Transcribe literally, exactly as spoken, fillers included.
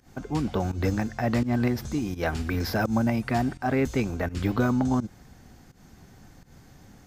untung dengan adanya Lesti yang bisa menaikkan rating dan juga mengontrol